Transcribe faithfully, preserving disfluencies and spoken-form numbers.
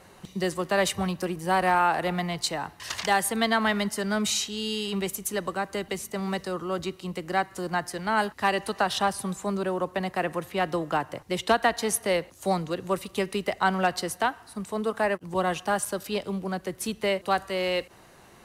dezvoltarea și monitorizarea R M N C A. De asemenea, mai menționăm și investițiile băgate pe sistemul meteorologic integrat național, care tot așa sunt fonduri europene care vor fi adăugate. Deci toate aceste fonduri vor fi cheltuite anul acesta, sunt fonduri care vor ajuta să fie îmbunătățite toate